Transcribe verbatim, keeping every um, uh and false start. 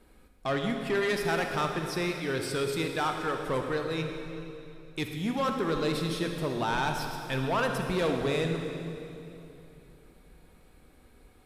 Are you curious how to compensate your associate doctor appropriately? If you want the relationship to last and want it to be a win